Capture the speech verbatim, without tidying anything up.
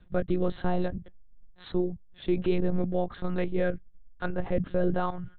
but he was silent. So she gave him a box on the ear, and the head fell down.